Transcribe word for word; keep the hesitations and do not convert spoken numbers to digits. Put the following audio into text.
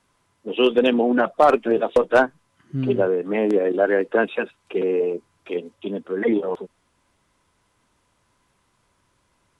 nosotros tenemos una parte de la flota, mm. que es la de media y larga distancias, que, que tiene prohibido